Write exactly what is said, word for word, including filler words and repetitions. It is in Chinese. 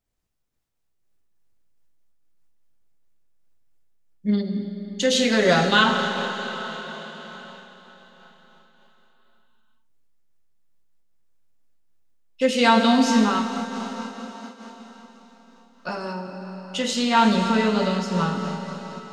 嗯，这是一个人吗？这是一样东西吗？呃，这是一样你会用的东西吗？